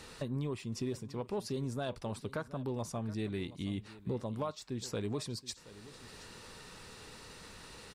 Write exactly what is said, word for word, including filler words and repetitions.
Не очень интересны эти вопросы, я не знаю, потому что как там было на самом деле, и было там двадцать четыре часа или восемьдесят часов.